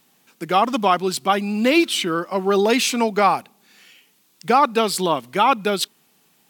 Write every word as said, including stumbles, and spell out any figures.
the God of the Bible, is by nature a relational God. God does love. God does